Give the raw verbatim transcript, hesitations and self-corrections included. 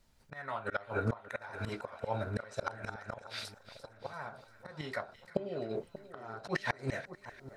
แน่นอนอยู่แล้วผมนอนกระดานดีกว่าเพราะมันย่อยสลายได้เนาะว่าถ้าดีกับผู้ผู้ใช้เนี่ย